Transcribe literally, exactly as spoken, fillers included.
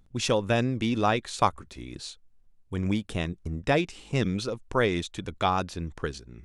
We shall then be like Socrates, when we can indite hymns of praise to the gods in prison.